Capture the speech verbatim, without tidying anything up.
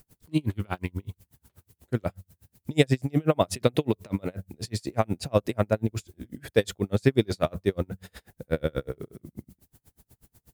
Niin hyvä nimi. Kyllä. Niin ja siis nimenomaan siitä on tullut tämmöinen, siis ihan, sä oot ihan tämän niin kuin yhteiskunnan, sivilisaation öö,